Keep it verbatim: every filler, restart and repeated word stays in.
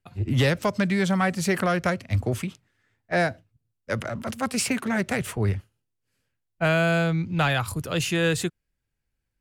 Je hebt wat met duurzaamheid en circulariteit en koffie. Uh, wat, wat is circulariteit voor je? Um, nou ja, goed. Als je